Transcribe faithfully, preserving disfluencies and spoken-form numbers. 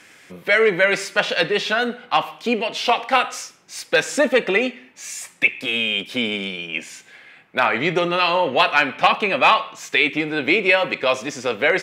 Very, very special edition of keyboard shortcuts, specifically sticky keys. Now, if you don't know what I'm talking about, stay tuned to the video because this is a very